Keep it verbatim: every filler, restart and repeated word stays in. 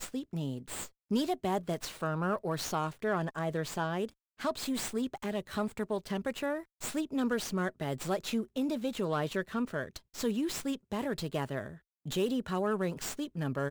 sleep needs. Need a bed that's firmer or softer on either side? Helps you sleep at a comfortable temperature? Sleep Number smart beds let you individualize your comfort, so you sleep better together. J D Power ranks Sleep Number